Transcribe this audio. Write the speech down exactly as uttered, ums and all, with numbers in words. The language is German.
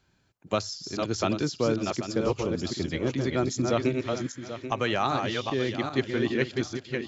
Was interessant ist, weil es gibt ja doch schon ein bisschen länger, diese ganzen Sachen. Aber ja, ich äh, gebe dir völlig recht, es